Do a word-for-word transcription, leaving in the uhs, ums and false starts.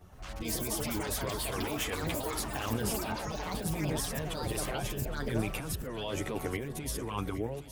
This mysterious transformation was amnesty has been the center of discussion in the conspirological communities around the world